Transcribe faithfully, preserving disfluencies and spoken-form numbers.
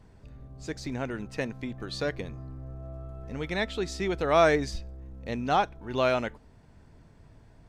sixteen hundred ten feet per second. And we can actually see with our eyes and not rely on a